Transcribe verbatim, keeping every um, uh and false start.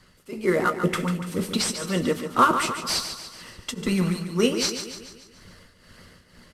figure out between fifty-seven different options to be released